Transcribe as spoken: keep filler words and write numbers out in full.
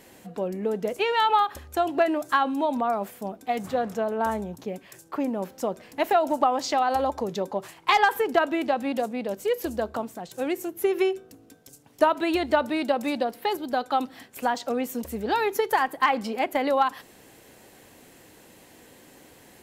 bọ̀ loaded ìwé ọmọ tó ń gbénu amóhùnmáwòrán fún ẹjọ́ dọ́là Àyìnkẹ́ Queen of Talk ẹ fẹ́ wo gbogbo àwọn ṣẹ́ wa lọ́lọ́kọ̀ òjọ̀kan ẹ lọ sí w w w dot youtube dot com slash orisun t v w w w dot facebook dot com slash orisun t v lórí Twitter àti I G ẹ tẹ̀lé wa